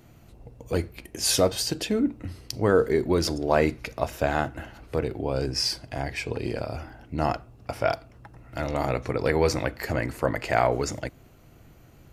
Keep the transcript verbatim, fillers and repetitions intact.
like substitute where it was like a fat, but it was actually uh, not a fat. I don't know how to put it. Like, it wasn't like coming from a cow. It wasn't like